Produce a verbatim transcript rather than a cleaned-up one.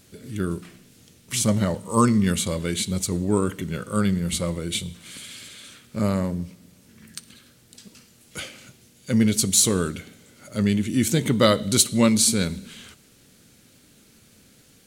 you're somehow earning your salvation. That's a work, and you're earning your salvation. Um, I mean, it's absurd. I mean, if you think about just one sin,